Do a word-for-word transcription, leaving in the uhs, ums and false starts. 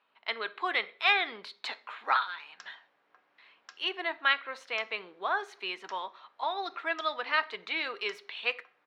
and would put an end to crime. Even if microstamping was feasible, all a criminal would have to do is pick